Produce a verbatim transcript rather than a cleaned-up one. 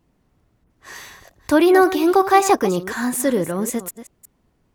鳥の言語解釈に関する論説。